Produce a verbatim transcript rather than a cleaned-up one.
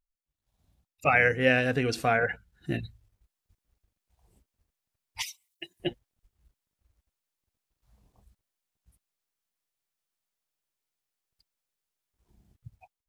Fire. Yeah, I think it was fire. Yeah.